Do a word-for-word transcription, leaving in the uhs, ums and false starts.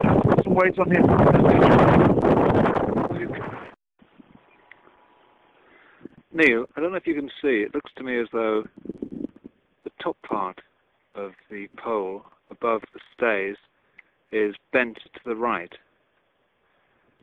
Put some weights on him. Neil, I don't know if you can see, it looks to me as though the top part of the pole above the stays is bent to the right.